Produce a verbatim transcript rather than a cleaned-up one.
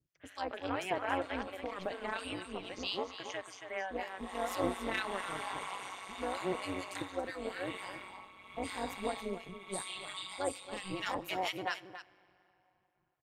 It's like we said everything before, but now you need me. Yeah, so now we're on it. In the two-letter word, it has what you need. Yeah. Like, you know,